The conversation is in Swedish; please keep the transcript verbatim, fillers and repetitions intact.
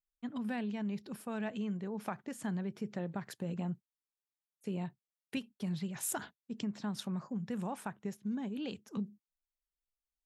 och välja nytt och föra in det. Och faktiskt sen när vi tittar i backspegeln se vilken resa, vilken transformation. Det var faktiskt möjligt. Och